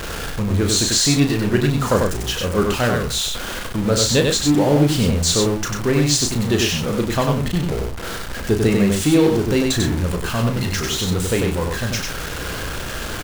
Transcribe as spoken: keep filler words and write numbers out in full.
When we have succeeded in ridding Carthage of her tyrants, we must next do all we can so to raise the condition of the common people, that they may feel that they too have a common interest in the fate of our country.